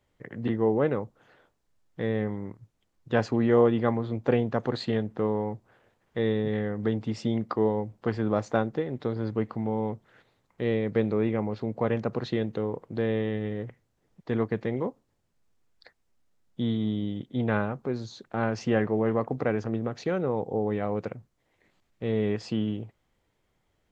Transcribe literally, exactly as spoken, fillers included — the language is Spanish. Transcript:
Digo, bueno, em, ya subió, digamos, un treinta por ciento, eh, veinticinco, pues es bastante, entonces voy como, eh, vendo, digamos, un cuarenta por ciento de, de lo que tengo y, y nada, pues ah, si algo vuelvo a comprar esa misma acción o, o voy a otra. Eh, sí,